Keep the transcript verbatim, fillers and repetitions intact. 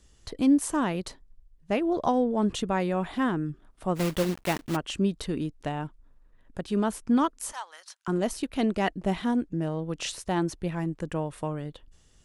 To inside, they will all want to buy your ham, for they don't get much meat to eat there. But you must not sell it unless you can get the hand mill which stands behind the door for it.